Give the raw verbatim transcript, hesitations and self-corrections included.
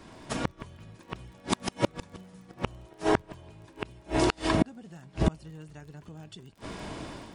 Dobar dan, pozdravlja vas Dragana Kovačević.